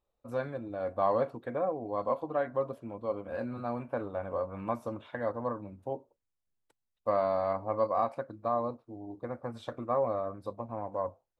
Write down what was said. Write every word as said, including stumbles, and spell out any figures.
ديزاين الدعوات وكده، وهبقى اخد رايك برضه في الموضوع بما ان انا وانت اللي هنبقى بننظم الحاجه يعتبر من فوق. فهبقى ابعت لك الدعوات وكده كذا شكل دعوه نظبطها مع بعض.